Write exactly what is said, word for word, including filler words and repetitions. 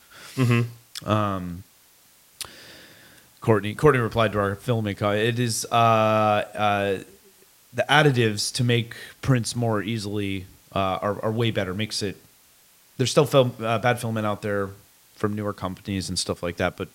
Mm-hmm. Um, Courtney Courtney replied to our filmmaker. It is uh, uh, the additives to make prints more easily uh, are, are way better. Makes it there's still film uh, bad filament out there from newer companies and stuff like that, but